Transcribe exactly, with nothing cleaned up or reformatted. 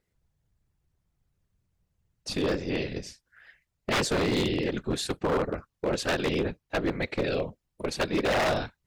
Sí, así es. Eso y el gusto por, por salir también me quedó, por salir a,